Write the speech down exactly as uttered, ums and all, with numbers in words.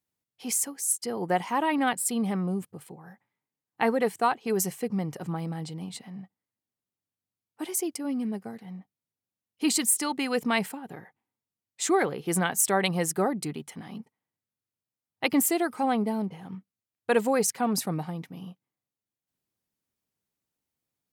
He's so still that had I not seen him move before, I would have thought he was a figment of my imagination. What is he doing in the garden? He should still be with my father. Surely he's not starting his guard duty tonight. I consider calling down to him, but a voice comes from behind me.